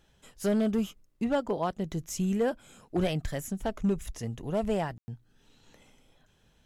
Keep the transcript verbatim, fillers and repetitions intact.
sondern durch übergeordnete Ziele oder Interessen verknüpft sind oder werden.